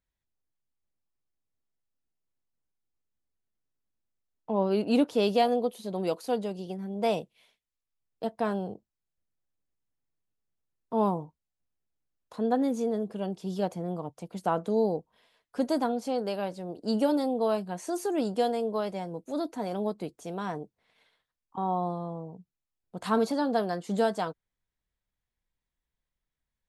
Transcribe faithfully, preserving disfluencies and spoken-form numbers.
어 이 이렇게 얘기하는 것조차 너무 역설적이긴 한데 약간 어 단단해지는 그런 계기가 되는 것 같아. 그래서 나도 그때 당시에 내가 좀 이겨낸 거에 그러니까 스스로 이겨낸 거에 대한 뭐 뿌듯함 이런 것도 있지만 어 뭐 다음에 찾아온다면 난 주저하지 않